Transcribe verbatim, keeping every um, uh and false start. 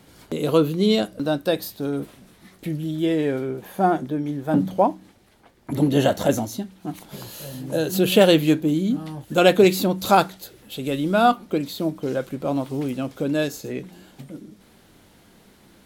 Et revenir d'un texte publié euh, fin deux mille vingt-trois, donc déjà très ancien, hein, euh, Ce cher et vieux pays, dans la collection Tracts chez Gallimard, collection que la plupart d'entre vous évidemment connaissent et